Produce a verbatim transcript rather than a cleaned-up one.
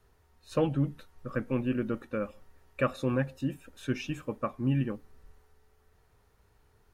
Sans doute, répondit le docteur, car son actif se chiffre par millions.